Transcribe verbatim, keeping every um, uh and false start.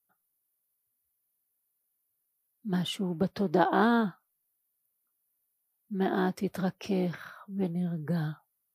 משהו בתודעה מעט התרכך ונרגע.